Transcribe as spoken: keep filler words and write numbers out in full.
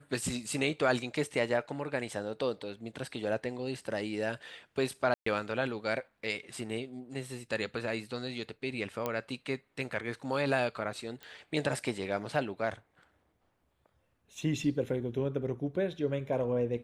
pues sí, sí necesito a alguien que esté allá como organizando todo. Entonces, mientras que yo la tengo distraída, pues para llevándola al lugar, eh, sí ne- necesitaría, pues ahí es donde yo te pediría el favor a ti que te encargues como de la decoración mientras que llegamos al lugar. Sí, sí, perfecto. Tú no te preocupes, yo me encargo de